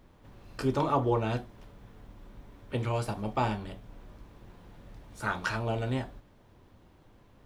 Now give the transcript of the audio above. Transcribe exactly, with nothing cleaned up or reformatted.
คือต้องเอาโบนัสเป็นโทรศัพท์มะปรางเนี่ยสามครั้งแล้วนะเนี่ย